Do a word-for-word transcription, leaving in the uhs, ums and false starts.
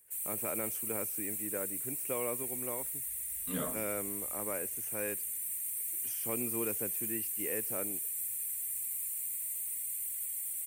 An der anderen Schule hast du irgendwie da die Künstler oder so rumlaufen. Ja. Ähm, aber es ist halt schon so, dass natürlich die Eltern